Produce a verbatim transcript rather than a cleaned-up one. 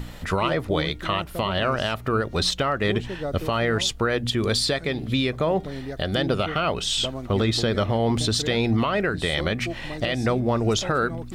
driveway caught fire after it was started. The fire spread to a second vehicle and then to the house. Police say the home sustained minor damage and no one was hurt.